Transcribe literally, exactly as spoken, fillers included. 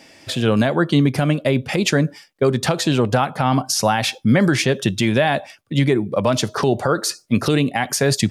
Digital Network and becoming a patron, go to tuxdigital.com slash membership to do that. But you get a bunch of cool perks, including access to